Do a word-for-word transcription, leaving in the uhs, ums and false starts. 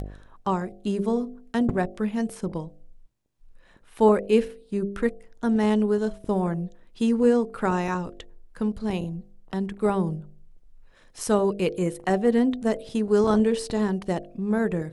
are evil and reprehensible. For if you prick a man with a thorn, he will cry out, complain, and groan. So it is evident that he will understand that murder